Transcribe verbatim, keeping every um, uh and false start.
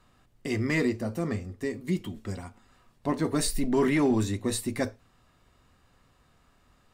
e meritatamente vitupera proprio questi boriosi, questi cattivi